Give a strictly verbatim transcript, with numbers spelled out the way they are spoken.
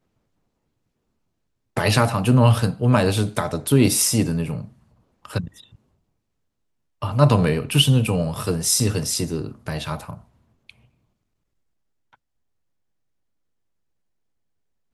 白砂糖，就那种很，我买的是打的最细的那种，很啊，那倒没有，就是那种很细很细的白砂糖。